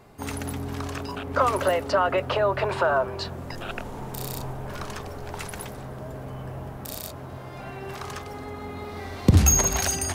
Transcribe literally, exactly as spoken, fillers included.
Conclave target kill confirmed.